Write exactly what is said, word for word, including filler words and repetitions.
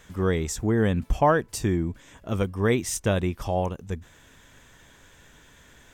Grace. We're in part two of a great study called the